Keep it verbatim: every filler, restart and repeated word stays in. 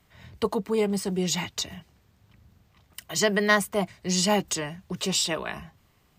to kupujemy sobie rzeczy, żeby nas te rzeczy ucieszyły.